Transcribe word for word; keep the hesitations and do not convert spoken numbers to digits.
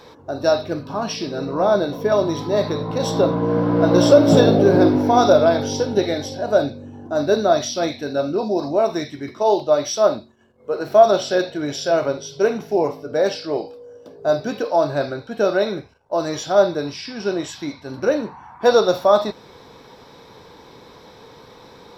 And they had compassion, and ran and fell on his neck and kissed him. And the son said unto him, Father, I have sinned against heaven and in thy sight, and am no more worthy to be called thy son. But the father said to his servants, Bring forth the best robe, and put it on him, and put a ring on his hand, and shoes on his feet, and bring hither the fatted